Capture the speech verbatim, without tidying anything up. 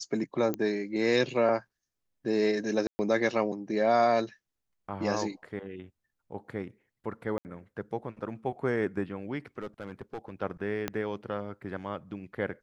películas de guerra, de, de la Segunda Guerra Mundial y Ah, así. ok, ok. Porque bueno, te puedo contar un poco de, de John Wick, pero también te puedo contar de, de otra que se llama Dunkerque.